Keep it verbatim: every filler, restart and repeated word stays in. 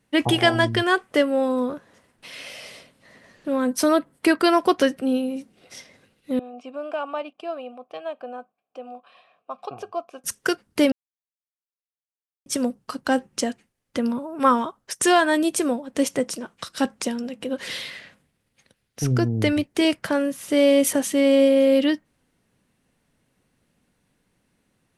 る気がなくなっても、まあ、その曲のことに、うん、自分があまり興味持てなくなっても、まあ、コツコツ作ってみ日もかかっちゃっても、まあ、普通は何日も私たちのかかっちゃうんだけど、作ってみて完成させる